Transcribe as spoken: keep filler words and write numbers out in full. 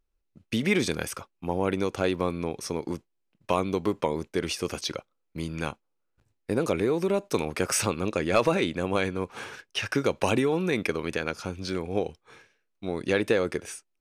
ビビるじゃないですか、周りの対バンのそのバンド物販を売ってる人たちがみんな。えなんかレオドラッドのお客さんなんかやばい名前の客がバリおんねんけどみたいな感じのをもうやりたいわけです。